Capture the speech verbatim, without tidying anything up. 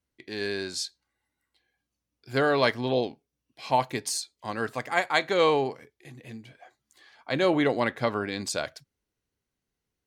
is there are like little pockets on Earth. Like I, I go and, and I know we don't want to cover an insect,